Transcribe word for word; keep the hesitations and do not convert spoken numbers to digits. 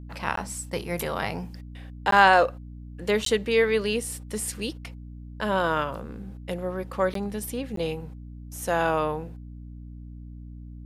podcasts that you're doing? Uh, there should be a release this week, um, and we're recording this evening. So